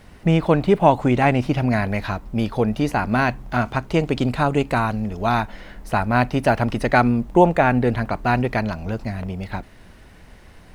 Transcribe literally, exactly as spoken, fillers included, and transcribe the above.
มีคนที่พอคุยได้ในที่ทำงานไหมครับมีคนที่สามารถพักเที่ยงไปกินข้าวด้วยกันหรือว่าสามารถที่จะทำกิจกรรมร่วมกันเดินทางกลับบ้านด้วยกันหลังเลิกงานมีไหมครับ